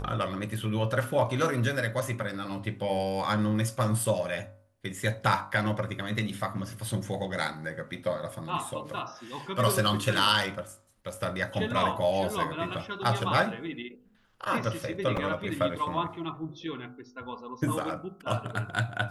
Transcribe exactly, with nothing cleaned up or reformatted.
Allora, lo metti su due o tre fuochi. Loro in genere qua si prendono tipo, hanno un espansore che si attaccano, praticamente gli fa come se fosse un fuoco grande, capito? E la fanno di Ah, sopra. fantastico, ho Però capito se non ce perfettamente. l'hai per, per star lì a Ce comprare l'ho, ce cose, l'ho, me l'ha capito? lasciato Ah, mia ce l'hai? madre, vedi? Ah, Sì, sì, sì, perfetto, vedi che allora la alla puoi fine gli fare trovo su. anche una funzione a questa cosa, lo stavo per Esatto. buttare.